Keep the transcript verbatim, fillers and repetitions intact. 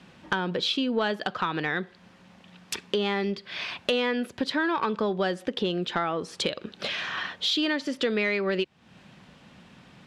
um, but she was a commoner. And Anne's paternal uncle was the King Charles the Second. She and her sister Mary were the